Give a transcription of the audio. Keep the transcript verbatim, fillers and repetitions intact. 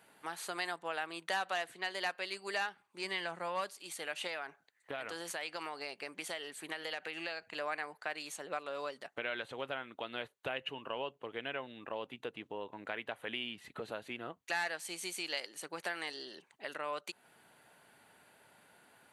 más o menos por la mitad, para el final de la película, vienen los robots y se lo llevan. Claro. Entonces ahí como que, que empieza el final de la película, que lo van a buscar y salvarlo de vuelta. Pero lo secuestran cuando está hecho un robot, porque no era un robotito tipo con carita feliz y cosas así, ¿no? Claro, sí, sí, sí, le secuestran el, el robotito.